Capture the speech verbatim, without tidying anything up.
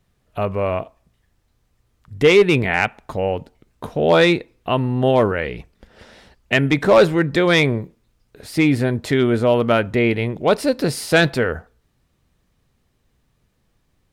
of a dating app called Koi Amore. And because we're doing season two is all about dating, what's at the center